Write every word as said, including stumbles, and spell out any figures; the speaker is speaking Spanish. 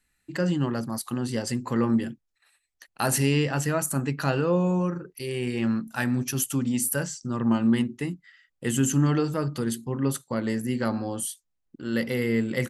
sino las más conocidas en Colombia. Hace, hace bastante calor, eh, hay muchos turistas normalmente. Eso es uno de los factores por los cuales, digamos, le- el, el